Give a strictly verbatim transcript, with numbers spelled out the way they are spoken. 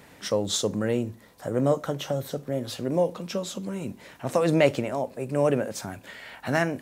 controlled submarine. It's like, remote controlled submarine. I said, remote controlled submarine. And I thought he was making it up. I ignored him at the time. And then